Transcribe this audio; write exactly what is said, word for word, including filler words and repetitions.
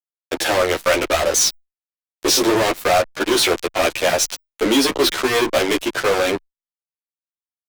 and telling a friend about us. This is Laurent Fratt, producer of the podcast. The music was created by Mickey Curling.